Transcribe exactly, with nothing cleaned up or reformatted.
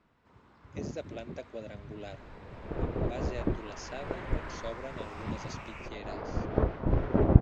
És de planta quadrangular, amb base atolassada on s'obren algunes espitlleres.